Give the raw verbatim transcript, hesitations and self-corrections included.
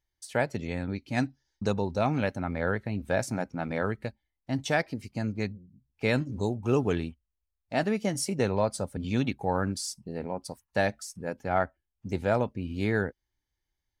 strategy, and we can double down in Latin America, invest in Latin America, and check if we can get, can go globally. And we can see there are lots of unicorns, there are lots of techs that are developing here.